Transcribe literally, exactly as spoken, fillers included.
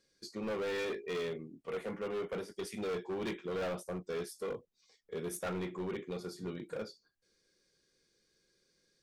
Es que uno ve, eh, por ejemplo, a mí me parece que el cine de Kubrick logra bastante esto, eh, de Stanley Kubrick, no sé si lo ubicas.